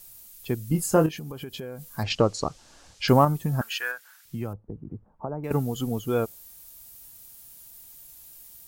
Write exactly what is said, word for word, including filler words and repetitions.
چه بیست سالشون باشه چه هشتاد سال. شما هم میتونید همیشه یاد بگیرید. حالا اگر اون موضوع موضوع